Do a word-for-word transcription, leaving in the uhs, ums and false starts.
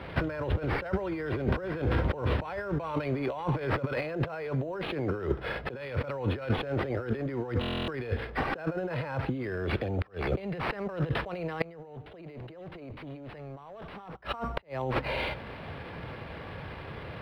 One man will spend several years in prison for firebombing the office of an anti-abortion group. Today, a federal judge sentencing Hridendu Roy to seven and a half years in prison. In December, the twenty-nine-year-old pleaded guilty to using Molotov cocktails